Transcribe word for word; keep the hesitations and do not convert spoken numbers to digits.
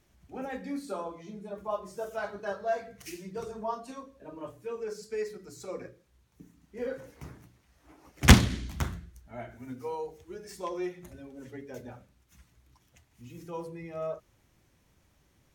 When I do so, Eugene's going to probably step back with that leg if he doesn't want to, and I'm going to fill this space with the soda. Here. All right, we're going to go really slowly, and then we're going to break that down. Eugene tells me uh,